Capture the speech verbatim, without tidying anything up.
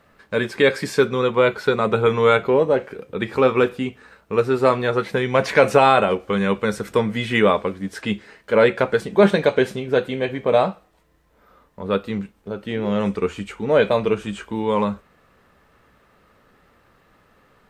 Já vždycky jak si sednu nebo jak se nadhrnu jako, tak rychle vletí, leze za mě a začne mi mačkat záda úplně, úplně se v tom vyžívá, pak vždycky krají kapesník. Ukáž ten kapesník zatím, jak vypadá? No zatím, zatím no jenom trošičku, no je tam trošičku, ale...